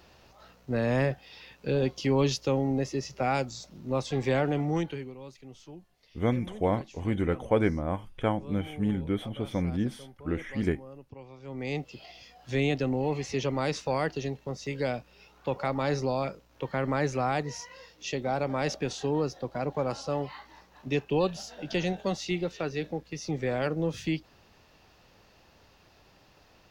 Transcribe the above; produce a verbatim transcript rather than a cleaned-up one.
né, que hoje estão necessitados. Nosso inverno é muito rigoroso aqui no sul. vingt-trois rue de la Croix des Mares, quarante-neuf mille deux cent soixante-dix, Le Chuillet. Provavelmente venha de novo e seja mais forte, a gente consiga tocar mais, lo... tocar mais lares, chegar a mais pessoas, tocar o coração de todos e que a gente consiga fazer com que esse inverno fique